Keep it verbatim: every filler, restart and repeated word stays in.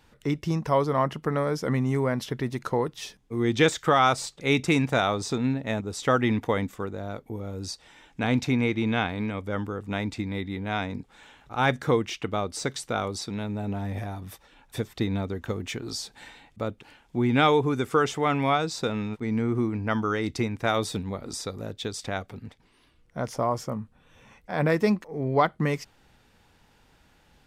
eighteen thousand entrepreneurs? I mean, you and Strategic Coach. We just crossed eighteen thousand, and the starting point for that was nineteen eighty-nine, November of nineteen eighty-nine. I've coached about six thousand, and then I have fifteen other coaches. But we know who the first one was, and we knew who number eighteen thousand was, so that just happened. That's awesome. And I think what makes